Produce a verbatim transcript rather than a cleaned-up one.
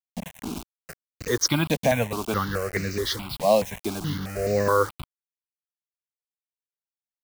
it's going to depend a little bit on your organization as well. Is it going to be more